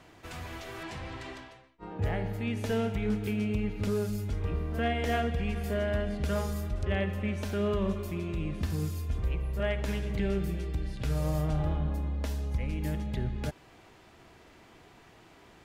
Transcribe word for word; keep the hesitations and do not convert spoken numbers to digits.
Life is so beautiful if I love Jesus strong. Life is so peaceful if I cling to Him strong. Say not to